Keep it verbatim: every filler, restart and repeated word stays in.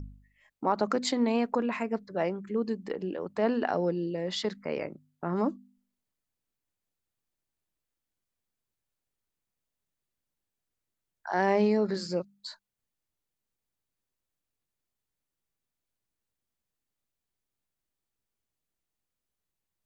ما اعتقدش ان هي كل حاجة بتبقى included الاوتيل او الشركة يعني، فاهمة؟ ايوه بالظبط.